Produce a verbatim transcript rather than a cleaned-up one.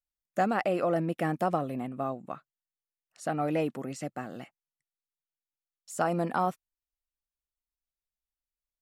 Tämä ei ole mikään tavallinen vauva, sanoi leipuri sepälle. Simon Arthur